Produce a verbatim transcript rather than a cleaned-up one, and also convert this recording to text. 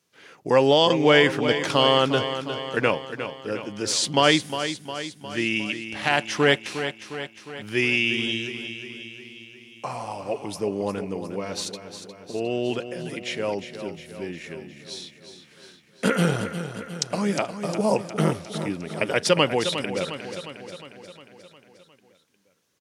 We're a long, We're a long way from way the Con, con, con or no, or no, the, no, the, the Smythe, Smythe, the, the Patrick, Patrick, the, oh, what was the one in the West? Old N H L divisions. oh, yeah. Uh, well, excuse me. I, I said my voice is getting better.